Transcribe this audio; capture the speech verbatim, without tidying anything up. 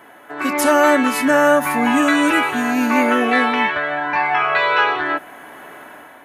The time is now for you to heal.